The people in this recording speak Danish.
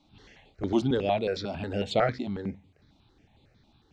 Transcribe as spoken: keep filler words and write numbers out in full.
Du var fuldstændig ret, altså han havde sagt, jamen